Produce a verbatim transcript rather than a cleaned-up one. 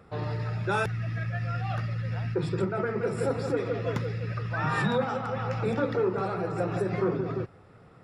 Dan turnamen ke सबसे युवा टीमों को उतारा है जमशेदपुर।